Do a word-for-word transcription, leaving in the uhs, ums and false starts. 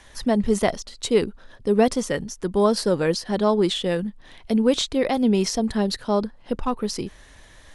This man possessed, too, the reticence the Borlsovers had always shown, and which their enemies sometimes called hypocrisy.